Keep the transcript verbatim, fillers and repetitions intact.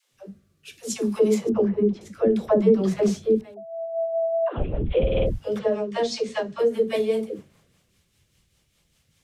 Je ne sais pas si vous connaissez, donc c'est des petites colles trois D, donc celle-ci est paillettes. Donc l'avantage, c'est que ça pose des paillettes.